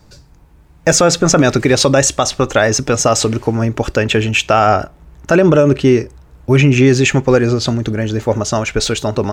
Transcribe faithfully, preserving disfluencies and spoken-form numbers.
É só esse pensamento, eu queria só dar esse passo para trás e pensar sobre como é importante a gente estar tá, tá lembrando que hoje em dia existe uma polarização muito grande da informação, as pessoas estão tomando